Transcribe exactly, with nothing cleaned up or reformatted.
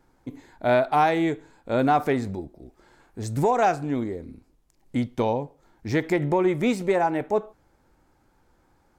aj na Facebooku. Zdôrazňujem i to, že keď boli vyzbierané pod